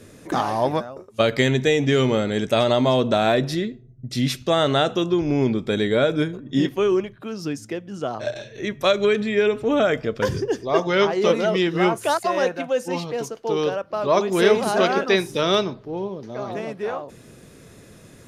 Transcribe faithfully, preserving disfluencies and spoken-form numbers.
Calma. Pra quem não entendeu, mano, ele tava na maldade de explanar todo mundo, tá ligado? E, e foi o único que usou, isso que é bizarro. É, e pagou dinheiro pro hack, rapaziada. Logo eu que tô aqui, me viu? Calma, é que vocês porra, pensam, pô, o cara pagou. Logo eu que tô aqui tentando, pô. Não. Entendeu?